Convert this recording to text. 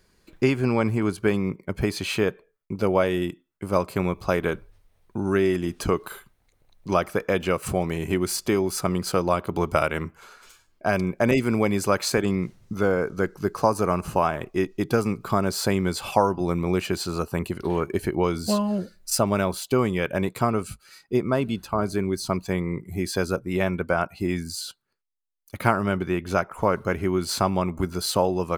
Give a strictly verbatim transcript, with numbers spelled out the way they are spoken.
even when he was being a piece of shit, the way Val Kilmer played it really took like the edge off for me. He was still something so likable about him. And and even when he's like setting the, the, the closet on fire, it, it doesn't kind of seem as horrible and malicious as I think if it were, if it was well, someone else doing it. And it kind of, it maybe ties in with something he says at the end about his, I can't remember the exact quote, but he was someone with the soul of a